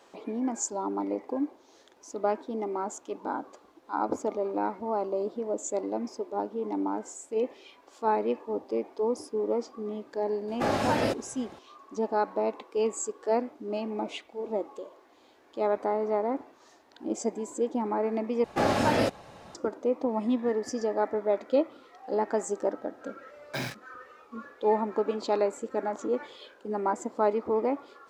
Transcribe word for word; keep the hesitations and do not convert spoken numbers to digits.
अस्सलाम वालेकुम। सुबह की नमाज के बाद आप सल्लल्लाहु अलैहि वसल्लम सुबह की नमाज से फ़ारिग होते तो सूरज निकलने तक उसी जगह बैठ के ज़िक्र में मशगूल रहते। क्या बताया जा रहा है इस हदीस से कि हमारे नबी जब पढ़ते तो वहीं पर उसी जगह पर बैठ के अल्लाह का ज़िक्र करते। तो हमको भी इंशाल्लाह ऐसे ही करना चाहिए कि नमाज से फ़ारिग हो गए